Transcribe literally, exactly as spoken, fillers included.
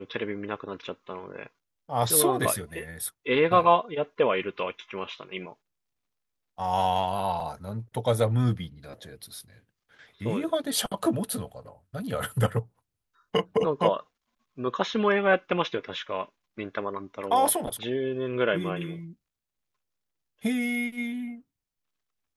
テレビ見なくなっちゃったので。あ、でもなんか、そうですよえ、ね。そ映画はい。がやってはいるとは聞きましたね、今。ああ、なんとかザ・ムービーになっちゃうやつですね。映そうです。画で尺持つのかな？何やるんだろう。なんか、昔も映画やってましたよ、確か。忍たま乱太郎ああ、は。そうなんですか。じゅうねんぐらいへ前にも。え、へえ。